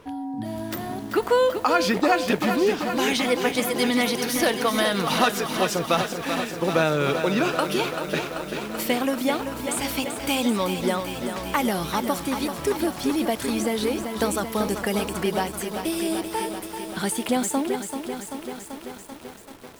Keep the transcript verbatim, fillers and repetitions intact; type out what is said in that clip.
Coucou! Ah, génial, t'as pu venir? Bah, j'allais pas te laisser déménager tout seul quand même. Ah, c'est trop sympa. Bon, bah, euh, on y va? Ok. Faire le bien, ça fait tellement de bien. Alors, rapportez vite toutes vos piles et batteries usagées dans un point de collecte Bébat. Recycler ensemble?